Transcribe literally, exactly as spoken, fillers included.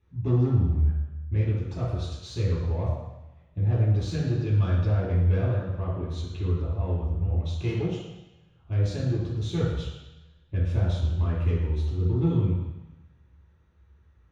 balloon made of the toughest sailcloth, and having descended in my diving bell and properly secured the hull with enormous cables, I ascended to the surface and fastened my cables to the balloon.